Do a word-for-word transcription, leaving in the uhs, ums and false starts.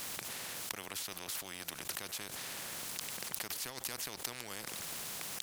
превръщат в свои идоли. Така че като цяло тя целта му е